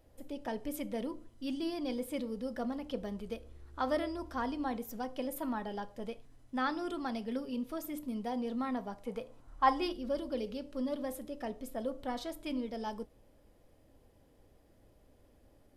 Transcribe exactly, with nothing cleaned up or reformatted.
ವಸತಿ ಕಲ್ಪಿಸಿದ್ದರೂ ಇಲ್ಲಿಯೇ ನೆಲೆಸಿರುವುದು ಗಮನಕ್ಕೆ ಬಂದಿದೆ. ಅವರನ್ನು ಖಾಲಿ ಮಾಡಿಸುವ ಕೆಲಸ ಮಾಡಲಾಗ್ತದೆ. ನಾನೂರು ಮನೆಗಳು ಇನ್ಫೋಸಿಸ್ನಿಂದ ನಿರ್ಮಾಣವಾಗ್ತಿದೆ. ಅಲ್ಲಿ ಇವರುಗಳಿಗೆ ಪುನರ್ವಸತಿ ಕಲ್ಪಿಸಲು ಪ್ರಾಶಸ್ತ್ಯ ನೀಡಲಾಗುತ್ತದೆ.